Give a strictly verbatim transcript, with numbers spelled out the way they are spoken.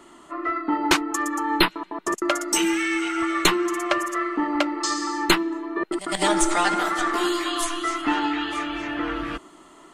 Dance Prog.